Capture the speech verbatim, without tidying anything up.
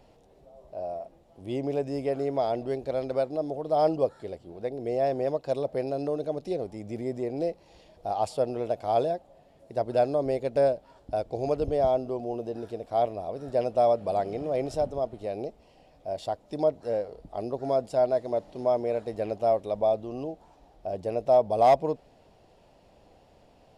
වී මිලදී ගැනීම ආණ්ඩුවෙන් කරන්න බැරි නම් මොකටද ආණ්ඩුවක් කියලා කිව්වා. දැන් මේ අය මේව කරලා පෙන්වන්න ඕනකම තියෙනවා. ඉතින් ඉදිරියේදී එන්නේ අස්වැන්න වලට කාලයක්. ඉතින් අපි දන්නවා මේකට කොහොමද මේ ආණ්ඩුව මුහුණ දෙන්න කියන කාරණාව. ඉතින් ජනතාවත් බලන් ඉන්නවා. ඒ නිසා තමයි අපි කියන්නේ ශක්තිමත් අනුර කුමාර දිසානායක මැතිතුමා මේ රටේ ජනතාවට ලබා දුන්නු ජනතාව බලාපොරොත්තු